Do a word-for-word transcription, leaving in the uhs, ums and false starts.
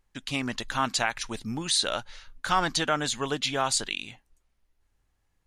who came into contact with Musa commented on his religiosity.